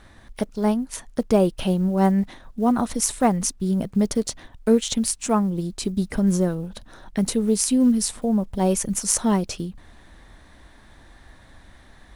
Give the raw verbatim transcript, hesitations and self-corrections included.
At length a day came when, one of his friends being admitted, urged him strongly to be consoled, and to resume his former place in society.